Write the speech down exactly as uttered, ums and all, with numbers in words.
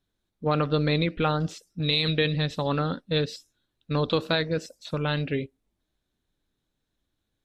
One of the many plants named in his honor is "Nothofagus solandri".